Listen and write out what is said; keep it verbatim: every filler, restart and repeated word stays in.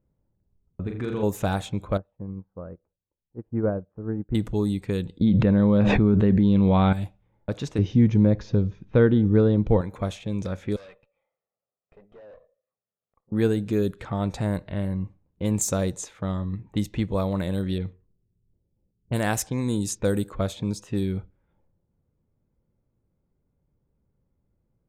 The good old-fashioned questions, like if you had three people you could eat dinner with, who would they be and why? Uh, just a huge mix of thirty really important questions. I feel like could get really good content and insights from these people I want to interview. And asking these thirty questions to